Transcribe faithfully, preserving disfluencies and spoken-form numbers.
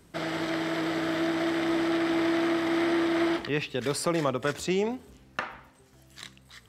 Ještě dosolím a dopepřím.